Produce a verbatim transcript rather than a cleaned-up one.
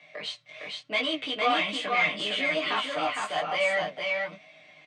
Many people, Many people usually have thoughts that they're, they're